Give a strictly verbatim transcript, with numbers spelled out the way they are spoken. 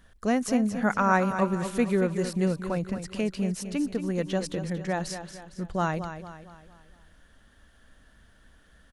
Glancing her eye over the figure of this new acquaintance, Katie instinctively adjusted her dress, replied,